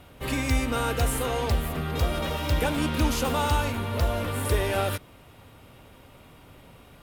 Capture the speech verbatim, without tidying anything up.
כי עד הסוף גם יפלו שמיים